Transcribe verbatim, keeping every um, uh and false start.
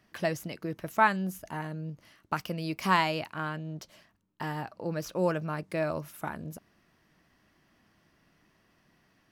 close-knit group of friends um, back in the U K, and uh, almost all of my girlfriends